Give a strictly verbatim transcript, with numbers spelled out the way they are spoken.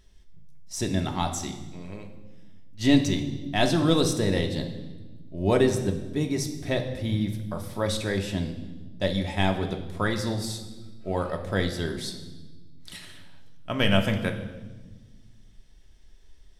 sitting in the hot seat. Mm-hmm. Genty, as a real estate agent, what is the biggest pet peeve or frustration that you have with appraisals or appraisers? I mean, I think that